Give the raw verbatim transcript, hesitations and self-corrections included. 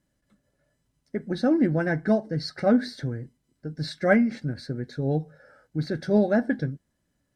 It was only when I got this close to it that the strangeness of it all was at all evident.